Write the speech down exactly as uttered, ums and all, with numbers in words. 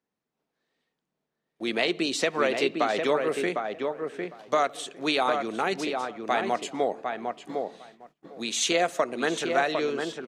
We may be separated, may be by, separated geography, by geography, but we are, but united, we are united by much more. By much more. We share fundamental, we share values, fundamental